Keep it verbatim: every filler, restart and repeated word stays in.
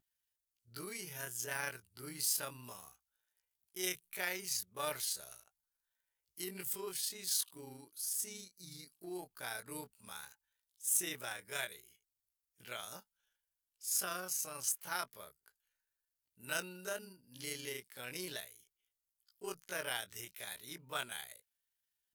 दुई हजार दुई सम्म एक्काइस वर्ष इन्फोसिसको सीईओ का रूपमा सेवा गरे र सह-संस्थापक नन्दन निलेकणीलाई उत्तराधिकारी बनाए।